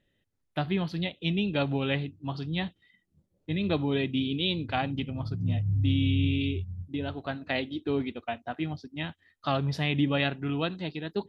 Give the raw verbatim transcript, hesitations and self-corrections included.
Tapi maksudnya ini nggak boleh, maksudnya ini nggak boleh diiniin kan gitu, maksudnya di dilakukan kayak gitu gitu kan. Tapi maksudnya kalau misalnya dibayar duluan kayak kita tuh